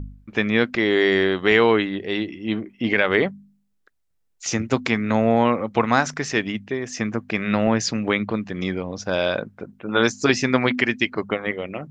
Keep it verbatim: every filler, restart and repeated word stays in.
contenido que veo y, e- y, y grabé, siento que no, por más que se edite, siento que no es un buen contenido. O sea, t- tal vez estoy siendo muy crítico conmigo, ¿no?